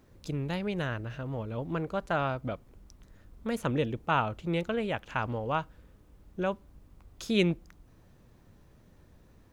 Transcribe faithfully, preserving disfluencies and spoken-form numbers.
กินได้ไม่นานนะคะหมอแล้วมันก็จะแบบไม่สำเร็จหรือเปล่าทีนี้ก็เลยอยากถามหมอว่าแล้วคีน